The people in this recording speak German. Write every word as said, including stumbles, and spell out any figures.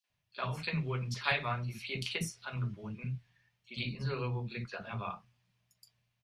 Daraufhin wurden Taiwan die vier Kits angeboten, die die Inselrepublik dann erwarb.